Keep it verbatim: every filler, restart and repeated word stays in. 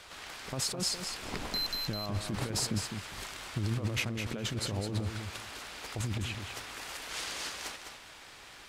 Passt das? Ja, Südwesten. Dann sind wir wahrscheinlich gleich schon zu Hause. Hoffentlich.